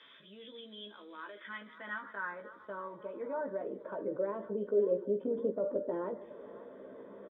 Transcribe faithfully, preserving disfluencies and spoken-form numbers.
usually mean a lot of time spent outside. So get your yard ready. Cut your grass weekly if you can keep up with that.